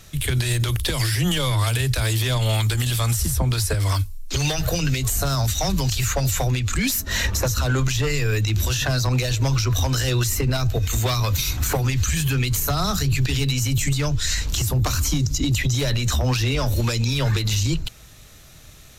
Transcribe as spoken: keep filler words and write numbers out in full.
que des docteurs juniors allaient arriver en deux mille vingt-six en Deux-Sèvres. Nous manquons de médecins en France, donc il faut en former plus. Ça sera l'objet des prochains engagements que je prendrai au Sénat pour pouvoir former plus de médecins, récupérer des étudiants qui sont partis étudier à l'étranger, en Roumanie, en Belgique.